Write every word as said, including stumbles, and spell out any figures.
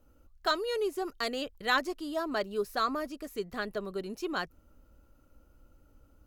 Communism అనే రాజకీయ మరియు సామాజిక సిద్ధాంతము గురించి మాట్లాడండి.